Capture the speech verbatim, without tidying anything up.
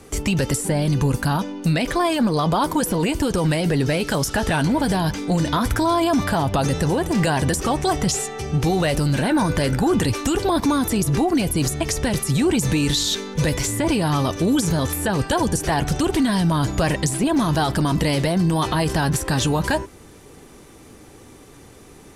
Tibetas sēni burkā, meklējam labākos lietoto mēbeļu veikalus katrā novadā un atklājam, kā pagatavot gardas kotletes. Būvēt un remontēt gudri turpmāk mācīs būvniecības eksperts Juris Biršs, bet seriāla Uzvelc savu tautas tērpu turpinājumā par ziemā velkamām drēbēm no aitādas kažoka